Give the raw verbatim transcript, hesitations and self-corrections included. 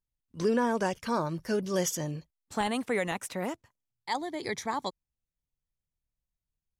Blue Nile dot com, code LISTEN. Planning for your next trip? Elevate your travel